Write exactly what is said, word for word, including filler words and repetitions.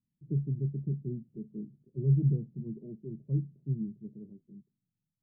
With the significant age difference, Elizabeth was also quite pleased with her husband.